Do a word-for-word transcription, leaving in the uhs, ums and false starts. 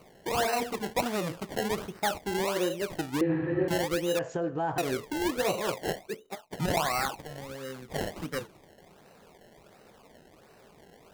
ecco che fanno, questi cazzi loro invece devono venire a salvare. No!